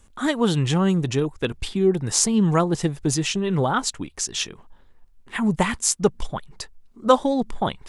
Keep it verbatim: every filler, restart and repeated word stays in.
I was enjoying the joke that appeared in the same relative position in last week's issue. Now that's the point. The whole point.